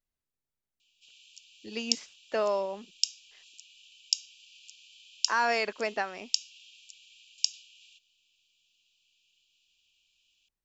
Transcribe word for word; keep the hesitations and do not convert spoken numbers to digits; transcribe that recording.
Listo. A ver, cuéntame.